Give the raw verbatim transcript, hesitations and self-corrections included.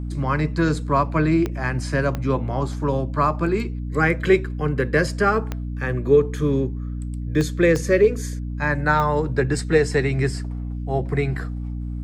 monitors properly and set up your mouse flow properly, right click on the desktop and go to display settings, and now the display setting is opening